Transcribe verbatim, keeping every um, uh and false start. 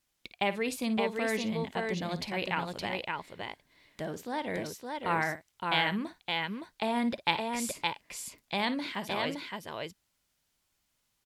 every single every version, single version of the military, of the alphabet. military alphabet. Those letters, Those letters are, are M, M, and X. And X. M has M always has always